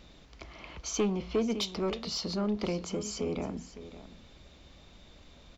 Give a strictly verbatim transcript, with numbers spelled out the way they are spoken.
сеня федя четвертый сезон третья серия